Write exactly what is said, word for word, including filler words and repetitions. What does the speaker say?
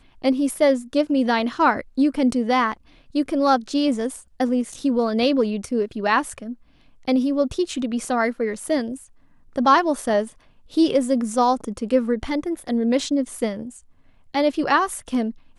And he says, give me thine heart. You can do that. You can love Jesus. At least he will enable you to if you ask him. And he will teach you to be sorry for your sins. The Bible says he is exalted to give repentance and remission of sins. And if you ask him,